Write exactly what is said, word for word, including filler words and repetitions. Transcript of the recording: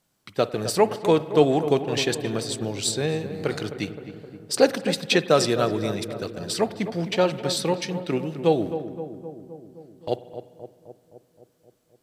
изпитателен срок, който договор, който на шести месец може да се прекрати. След като изтече тази една година изпитателен срок, ти получаваш безсрочен трудов договор. Оп, оп, оп.